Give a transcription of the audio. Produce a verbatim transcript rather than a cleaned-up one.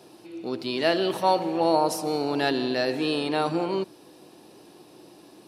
قتل الخراصون الذين هم